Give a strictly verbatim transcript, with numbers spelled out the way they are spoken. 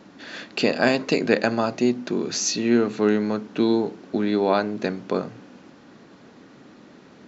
can I take the M R T to Sree Veeramuthu Muneeswaran Temple